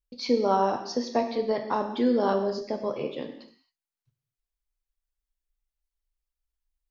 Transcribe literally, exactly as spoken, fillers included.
Ubaydullah suspected that Abdullah was a double agent.